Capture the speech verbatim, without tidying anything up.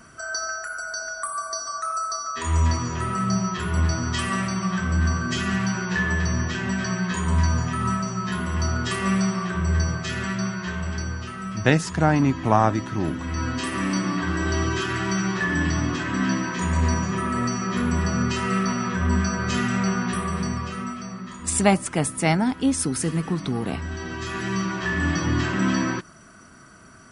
Beskrajni plavi krug. Svetska scena i susedne kulture.